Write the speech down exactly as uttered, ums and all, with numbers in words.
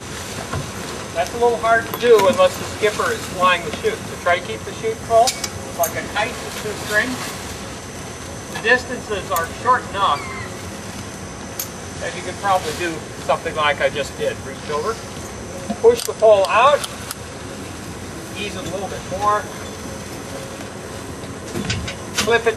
That's a little hard to do unless the skipper is flying the chute. So try to keep the chute full, like a kite with two strings. The distances are short enough that you can probably do something like I just did. Reach over, push the pole out, ease it a little bit more, clip it